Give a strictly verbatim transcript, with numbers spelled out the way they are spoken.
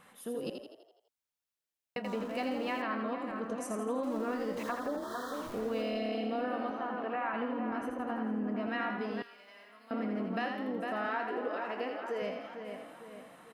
بيتكلم يعني عن مواقف بتحصل لهم وبيقعدوا يضحكوا. ومرة مثلا طلع عليهم مثلا جماعة من البدو، فقعدوا يقولوا حاجات